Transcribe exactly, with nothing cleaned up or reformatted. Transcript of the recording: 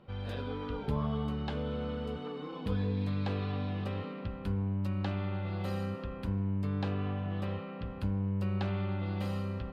ever wander away.